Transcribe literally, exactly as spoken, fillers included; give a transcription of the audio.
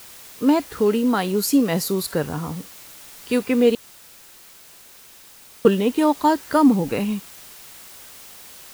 मैं थोड़ी मायूसी महसूस कर रहा हूँ क्योंकि मेरी खुलने के औकात कम हो गए हैं।